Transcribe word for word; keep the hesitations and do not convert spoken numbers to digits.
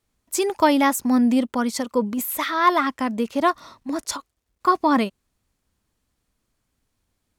प्राचीन कैलास मन्दिर परिसरको विशाल आकार देखेर म छक्क परेँ।